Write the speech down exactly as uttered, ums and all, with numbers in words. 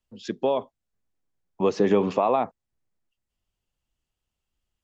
do Cipó? Você já ouviu falar?